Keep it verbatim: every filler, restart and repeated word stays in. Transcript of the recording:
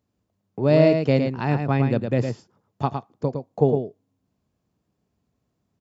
where can I find the best Pak Thong Ko?